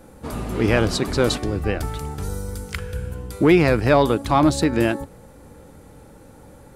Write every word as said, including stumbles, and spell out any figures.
We had a successful event. We have held a Thomas event